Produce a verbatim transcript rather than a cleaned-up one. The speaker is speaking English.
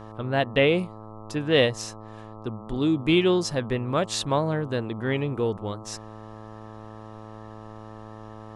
From that day to this, the blue beetles have been much smaller than the green and gold ones.